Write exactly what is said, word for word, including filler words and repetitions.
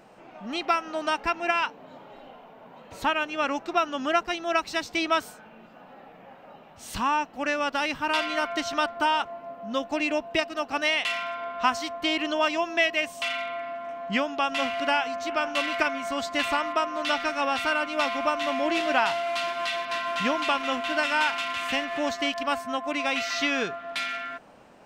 にばんの中村、さらにはろくばんの村上も落車しています。さあこれは大波乱になってしまった。残りろっぴゃくの鐘、走っているのはよんめいです。よんばんの福田、いちばんの三上、そしてさんばんの中川、さらにはごばんの森村、よんばんの福田が先行していきます。残りがいっ周。